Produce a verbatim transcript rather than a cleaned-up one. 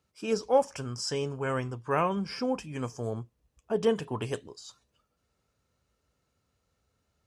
He is often seen wearing the brown short uniform identical to Hitler's.